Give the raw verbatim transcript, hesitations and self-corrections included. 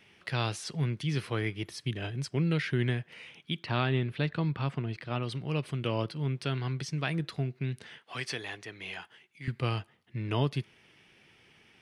Und diese Folge geht es wieder ins wunderschöne Italien. Vielleicht kommen ein paar von euch gerade aus dem Urlaub von dort und ähm, haben ein bisschen Wein getrunken. Heute lernt ihr mehr über Norditalien.